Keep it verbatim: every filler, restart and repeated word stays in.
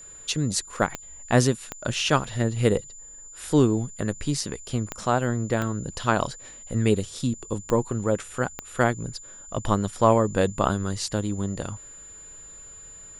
chimneys cracked, as if a shot had hit it, flew, and a piece of it came clattering down the tiles and made a heap of broken red fra- fragments upon the flower bed by my study window.